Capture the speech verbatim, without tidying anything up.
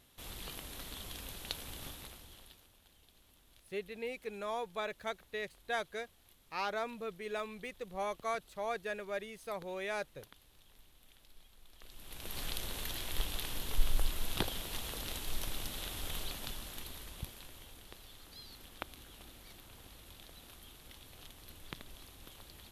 सिडनीक नव बरखक टेस्टक आरम्भ विलम्बित भऽ कऽ छओ जनवरीसँ होयत।